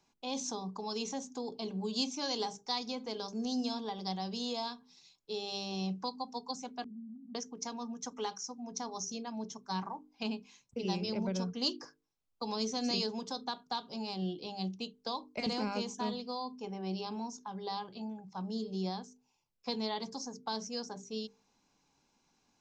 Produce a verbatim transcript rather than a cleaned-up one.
Eso, como dices tú, el bullicio de las calles, de los niños, la algarabía, eh, poco a poco se ha perdido. Escuchamos mucho claxon, mucha bocina, mucho carro y Sí, también es mucho verdad. clic, como dicen Sí, ellos, mucho tap tap en el, en el TikTok. Creo que es exacto. algo que deberíamos hablar en familias, generar estos espacios así